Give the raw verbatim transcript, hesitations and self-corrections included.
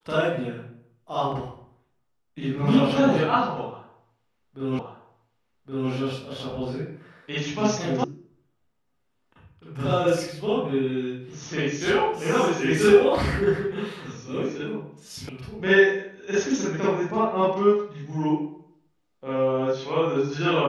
Taille, arbre. Il mélange à chapeauté. Arbre. Mélange à chapeauté. Et tu passes ton temps. Bah, excuse-moi, mais. C'est excellent! Mais non, mais c'est excellent! C'est excellent! Mais est-ce que ça ne t'emmène pas un peu du boulot? Euh, tu vois, de se dire,